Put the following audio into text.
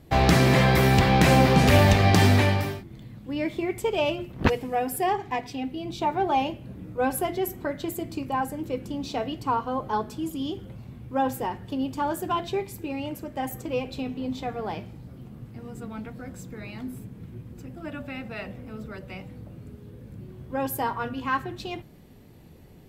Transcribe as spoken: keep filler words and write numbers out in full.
We are here today with Rosa at Champion Chevrolet. Rosa just purchased a two thousand fifteen Chevy Tahoe L T Z. Rosa, can you tell us about your experience with us today at Champion Chevrolet? It was a wonderful experience. It took a little bit, but it was worth it. Rosa, on behalf of Champion